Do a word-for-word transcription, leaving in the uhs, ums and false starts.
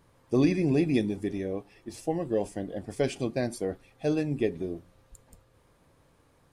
The leading lady in the video is former girlfriend and professional dancer Helen Gedlu.